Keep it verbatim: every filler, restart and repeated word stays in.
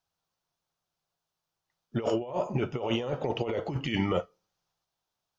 Le roi ne peut rien contre la coutume.